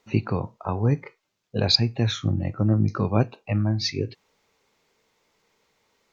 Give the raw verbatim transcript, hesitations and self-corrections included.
Betiko hauek lasaitasun ekonomiko bat eman zioten.